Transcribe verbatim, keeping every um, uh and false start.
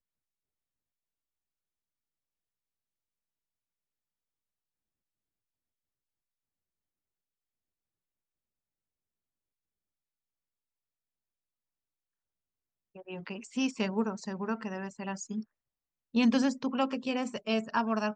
Ok, ok. Sí, seguro, seguro que debe ser así. Y entonces tú lo que quieres es abordar